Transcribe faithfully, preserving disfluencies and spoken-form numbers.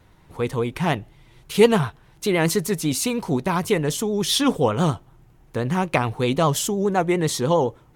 回头一看，天哪，竟然是自己辛苦搭建的树屋失火了。等他赶回到树屋那边的时候，